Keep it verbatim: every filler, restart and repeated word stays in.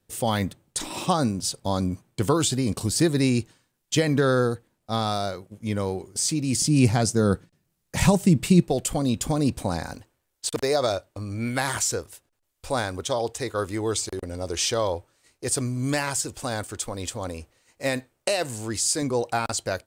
find tons on diversity, inclusivity, gender. Uh, you know, C D C has their Healthy People twenty twenty plan. So they have a, a massive plan, which I'll take our viewers through in another show. It's a massive plan for twenty twenty. And every single aspect